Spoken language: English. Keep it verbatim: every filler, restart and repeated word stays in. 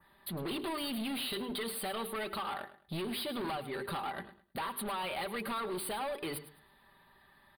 We believe you shouldn't just settle for a car. You should love your car. That's why every car we sell is